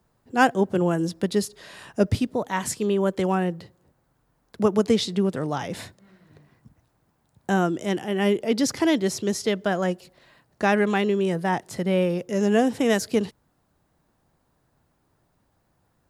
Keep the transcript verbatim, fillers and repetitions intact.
not open ones, but just of people asking me what they wanted, what, what they should do with their life. Um, and and I, I just kind of dismissed it, but like God reminded me of that today. And another thing that's getting